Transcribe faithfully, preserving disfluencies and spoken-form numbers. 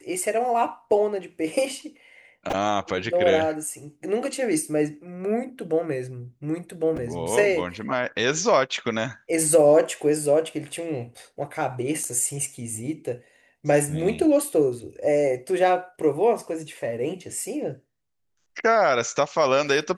Esse era uma lapona de peixe Ah, pode crer. dourado, assim. Eu nunca tinha visto, mas muito bom mesmo. Muito bom mesmo. Oh, bom Você, demais. Exótico, né? exótico, exótico. Ele tinha um- uma cabeça, assim, esquisita, mas muito Sim. gostoso. É, tu já provou umas coisas diferentes, assim, ó? Cara, você tá falando aí, eu tô